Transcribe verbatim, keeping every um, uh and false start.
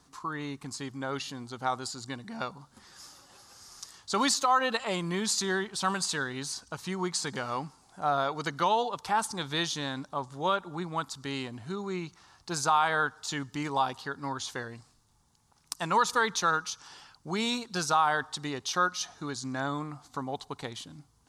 preconceived notions of how this is going to go. So we started a new ser- sermon series a few weeks ago uh, with a goal of casting a vision of what we want to be and who we desire to be like here at Norris Ferry. At Norris Ferry Church, we desire to be a church who is known for multiplication.